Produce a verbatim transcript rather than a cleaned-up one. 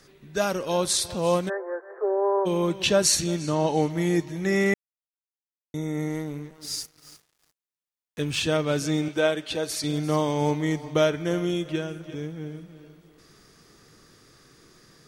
در آستانه تو کسی ناامید نیست. امشب از این در کسی ناامید بر نمیگرده.